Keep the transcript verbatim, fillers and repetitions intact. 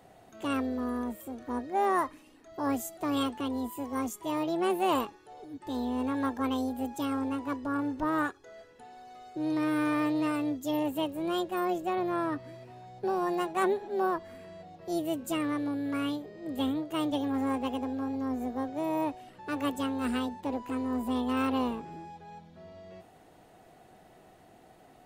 間もすごくおしとやかに過ごしておりますっていうのも、これいずちゃんお腹ポンポン。まあなんちゅう切ない顔しとるの。もうお腹もういずちゃんはもう前前回の時もそうだったけど、ものすごく赤ちゃんが入っとる可能性がある。